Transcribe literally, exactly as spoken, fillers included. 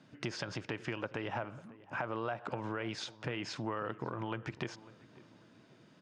distance if they feel that they have have a lack of race pace work or an Olympic distance.